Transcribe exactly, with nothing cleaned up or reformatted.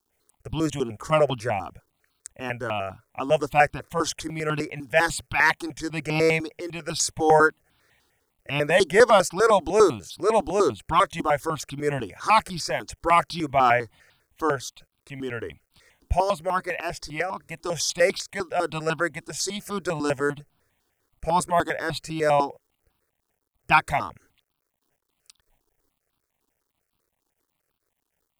The Blues do an incredible job. And uh, I love the fact that First Community invests back into the game, into the sport. And they give us Little Blues. Little Blues, brought to you by First Community. Hockey Sense, brought to you by First Community. Paul's Market S T L, get those steaks uh, delivered, get the seafood delivered. Paul's Market S T L dot com.